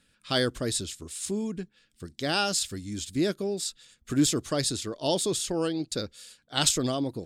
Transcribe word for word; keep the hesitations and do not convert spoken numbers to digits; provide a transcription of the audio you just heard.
higher prices for food, for gas, for used vehicles. Producer prices are also soaring to astronomical